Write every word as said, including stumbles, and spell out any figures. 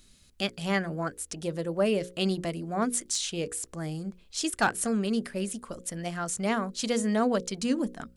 Aunt Hannah wants to give it away if anybody wants it, she explained. She's got so many crazy quilts in the house now, she doesn't know what to do with them.